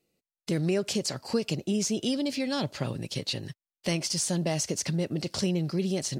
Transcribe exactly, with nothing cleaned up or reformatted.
Their meal kits are quick and easy, even if you're not a pro in the kitchen. Thanks to Sunbasket's commitment to clean ingredients and